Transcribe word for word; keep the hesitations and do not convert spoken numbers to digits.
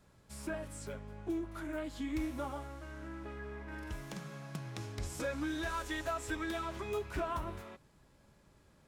Все це Україна, земля діда, земля внука.